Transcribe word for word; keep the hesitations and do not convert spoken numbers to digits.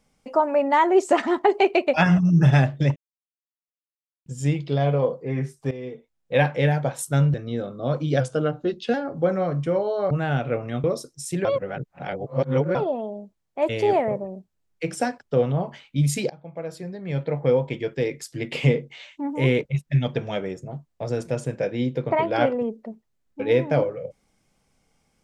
Combinarlo y sale. Ándale. Sí, claro, este, era, era bastante nido, ¿no? Y hasta la fecha, bueno, yo una reunión dos sí lo hago, lo veo, Sí, es eh, chévere. exacto, ¿no? Y sí, a comparación de mi otro juego que yo te expliqué, Ujú, eh, este no te mueves, ¿no? O sea, estás sentadito con tu lápiz, tranquilito. libreta Mm, o lo